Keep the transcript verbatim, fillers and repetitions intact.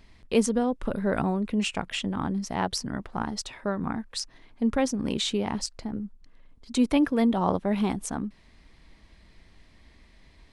Isabel put her own construction on his absent replies to her remarks, and presently she asked him, "Did you think Lynde Oliver handsome?"